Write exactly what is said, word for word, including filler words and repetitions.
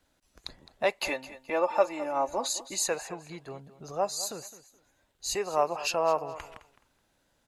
Akken iruḥ ad yeɛḍes, iserreḥ ugidun, dɣa ṣṣbet, sired ɣer uḥecṛaṛuf.